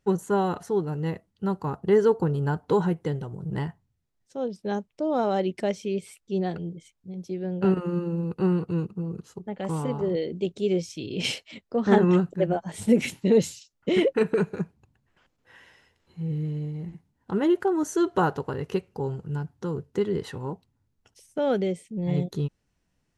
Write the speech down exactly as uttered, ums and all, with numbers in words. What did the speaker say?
もさ、そうだね。なんか冷蔵庫に納豆入ってんだもんね。そうです。納豆はわりかし好きなんですよね、自分うーが。ん、うん、うん、うん、そっなんかすか。ぐできるし、ご飯うん、わかる。炊けばすぐ済むし。へえ。アメリカもスーパーとかで結構納豆売ってるでしょそうですね。最近。